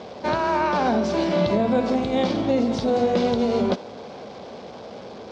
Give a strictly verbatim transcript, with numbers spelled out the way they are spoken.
Everything in between.